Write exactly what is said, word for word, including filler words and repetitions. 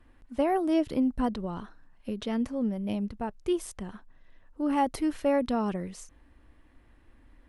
There lived in Padua a gentleman named Baptista, who had two fair daughters.